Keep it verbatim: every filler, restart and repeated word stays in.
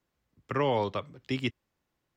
Brolta digi